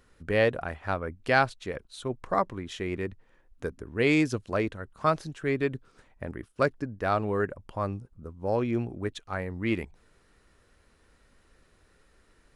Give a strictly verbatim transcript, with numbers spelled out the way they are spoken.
bed, I have a gas jet so properly shaded that the rays of light are concentrated and reflected downward upon the volume which I am reading.